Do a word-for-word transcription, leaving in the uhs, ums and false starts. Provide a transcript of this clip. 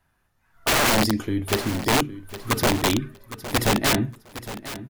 Other names include vitamin D, vitamin B, vitamin N,